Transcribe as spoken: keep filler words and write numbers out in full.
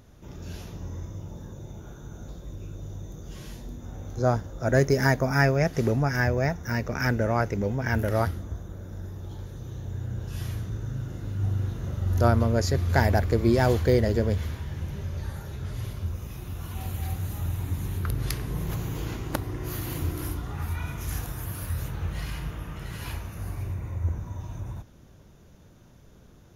Rồi, ở đây thì ai có iOS thì bấm vào iOS, ai có Android thì bấm vào Android. Rồi mọi người sẽ cài đặt cái ví a o ca này cho mình.